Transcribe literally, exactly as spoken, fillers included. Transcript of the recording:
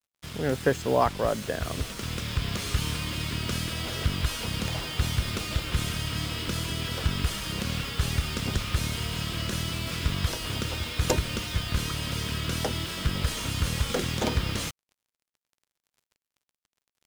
We're going to fish the lock rod down.